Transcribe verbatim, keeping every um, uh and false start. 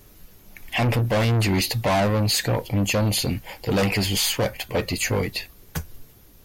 Hampered by injuries to Byron, Scott and Johnson, the Lakers were swept by Detroit.